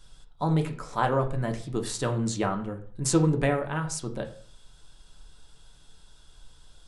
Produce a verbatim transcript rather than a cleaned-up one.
I'll make a clatter up in that heap of stones yonder, and so when the bear asks what the